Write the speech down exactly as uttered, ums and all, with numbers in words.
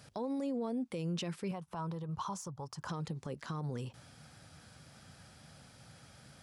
Only one thing Jeffrey had found it impossible to contemplate calmly.